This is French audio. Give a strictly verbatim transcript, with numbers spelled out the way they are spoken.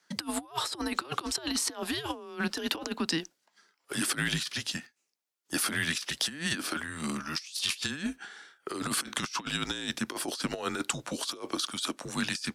de voir son école comme ça aller servir euh, le territoire d'à côté. Il a fallu l'expliquer. Il a fallu l'expliquer, il a fallu euh, le justifier. Euh, le fait que je sois lyonnais n'était pas forcément un atout pour ça, parce que ça pouvait laisser